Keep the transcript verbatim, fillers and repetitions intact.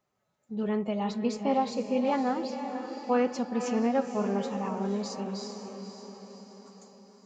Durante las vísperas sicilianas fue hecho prisionero por los aragoneses.